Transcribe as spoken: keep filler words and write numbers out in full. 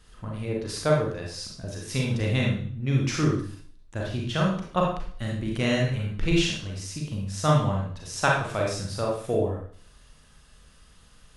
When he had discovered this, as it seemed to him, new truth, that he jumped up and began impatiently seeking someone to sacrifice himself for.